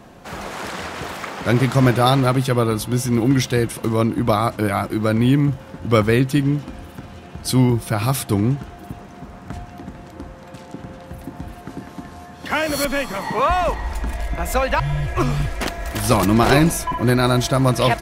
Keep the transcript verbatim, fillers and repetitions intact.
Dank den Kommentaren habe ich aber das ein bisschen umgestellt über, über, ja, übernehmen, überwältigen zu Verhaftungen. Keine Bewegung. Wow. Was soll das? So, Nummer eins. Und den anderen stammen wir uns auch